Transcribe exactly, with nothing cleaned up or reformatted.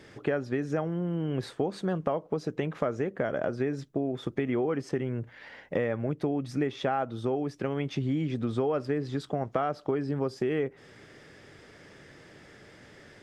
Porque às vezes é um esforço mental que você tem que fazer, cara. Às vezes por superiores serem é, muito ou desleixados ou extremamente rígidos, ou às vezes descontar as coisas em você.